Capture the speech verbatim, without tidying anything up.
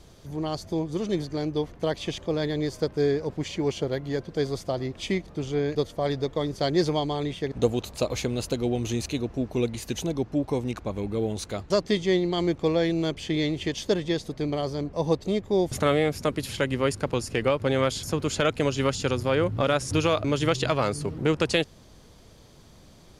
dwunastu z różnych względów w trakcie szkolenia niestety opuściło szeregi, a tutaj zostali ci, którzy dotrwali do końca, nie złamali się. Dowódca osiemnastego Łomżyńskiego Pułku Logistycznego pułkownik Paweł Gałązka. Za tydzień mamy kolejne przyjęcie czterdziestu tym razem ochotników. Postanowiłem wstąpić w szeregi Wojska Polskiego, ponieważ są tu szerokie możliwości rozwoju oraz dużo możliwości awansu. Był to ciężki